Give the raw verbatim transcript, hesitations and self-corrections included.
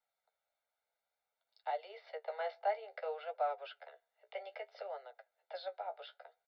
Алиса, это моя старенькая уже бабушка. Это не котенок, это же бабушка.